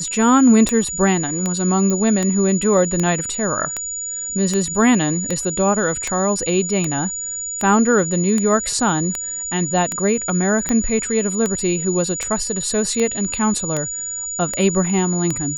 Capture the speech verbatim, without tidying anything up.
John Winters Brannan was among the women who endured the Night of Terror. Missus Brannan is the daughter of Charles A. Dana, founder of the New York Sun, and that great American patriot of liberty who was a trusted associate and counselor of Abraham Lincoln.